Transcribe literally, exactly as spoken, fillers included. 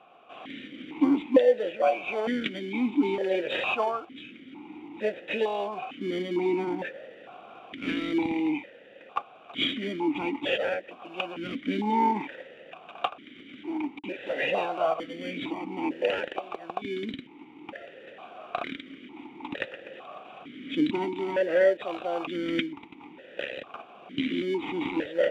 This bed is right here, and usually it is short, fifteen millimeters, and a swivel type socket to get it up in there. I'm going to keep my hand out of the way so I'm not blocking your view. Sometimes they're on hard, sometimes they're loose. This is